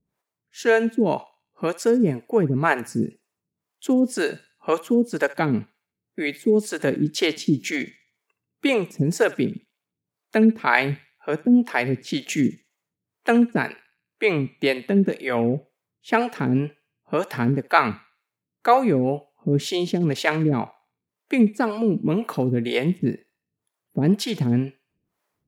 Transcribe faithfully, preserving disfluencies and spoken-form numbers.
施恩座和遮掩柜的幔子，桌子和桌子的杠与桌子的一切器具，并陈设饼、灯台和灯台的器具、灯盏并点灯的油、香坛和坛的杠、膏油和馨香的香料，并帐幕门口的帘子、燔祭坛、